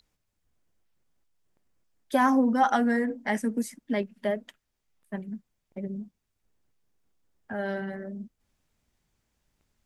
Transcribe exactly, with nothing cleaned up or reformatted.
क्या होगा अगर ऐसा कुछ लाइक दैट।